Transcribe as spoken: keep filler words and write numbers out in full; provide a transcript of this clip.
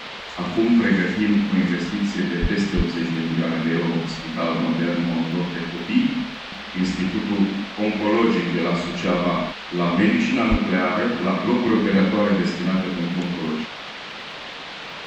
Acum pregătim o investiție de peste optzeci de milioane de euro în spital modern motor de copii, Institutul Oncologic de la Suceava la medicina nucleară, la blocuri operatoare destinate pentru oncologie.